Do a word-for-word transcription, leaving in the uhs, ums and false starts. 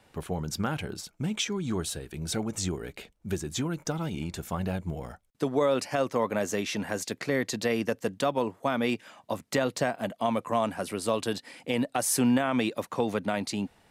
Performance matters. Make sure your savings are with Zurich. Visit zurich dot I E to find out more. The World Health Organization has declared today that the double whammy of Delta and Omicron has resulted in a tsunami of COVID nineteen